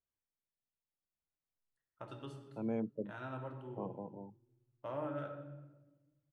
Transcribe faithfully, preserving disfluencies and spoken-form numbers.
هتتبسط. تمام. طب يعني انا اه برضو. اه اه اه لا،